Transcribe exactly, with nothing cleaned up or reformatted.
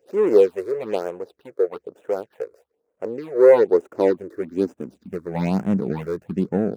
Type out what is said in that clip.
Here he is, the human mind was peopled with abstractions. A new world was called into existence to give law and order to the old.